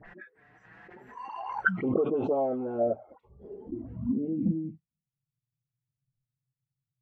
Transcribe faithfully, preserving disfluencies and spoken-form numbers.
We'll put this on uh,